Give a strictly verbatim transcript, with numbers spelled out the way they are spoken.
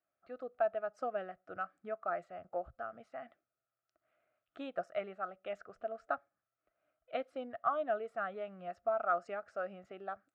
Jutut pätevät sovellettuna jokaiseen kohtaamiseen. Kiitos Elisalle keskustelusta. Etsin aina lisää jengiä sparrausjaksoihin, sillä